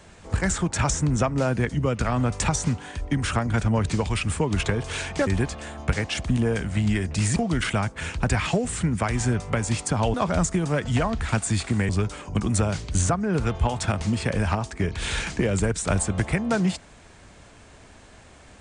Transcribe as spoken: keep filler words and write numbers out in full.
Espresso-Tassensammler, der über dreihundert Tassen im Schrank hat, haben wir euch die Woche schon vorgestellt. Ja, bildet Brettspiele wie die Vogelschlag hat er haufenweise bei sich zu Hause. Auch Erstgeber Jörg hat sich gemeldet und unser Sammelreporter Michael Hartke, der selbst als bekennender nicht